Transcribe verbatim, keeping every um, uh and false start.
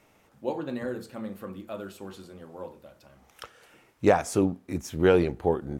What were the narratives coming from the other sources in your world at that time? Yeah, so it's really important